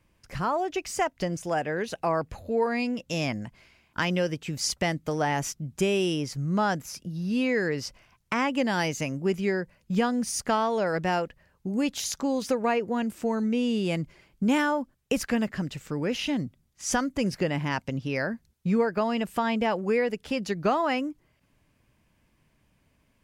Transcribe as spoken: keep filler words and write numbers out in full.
College acceptance letters are pouring in. I know that you've spent the last days, months, years agonizing with your young scholar about which school's the right one for me, and now it's going to come to fruition. Something's going to happen here. You are going to find out where the kids are going.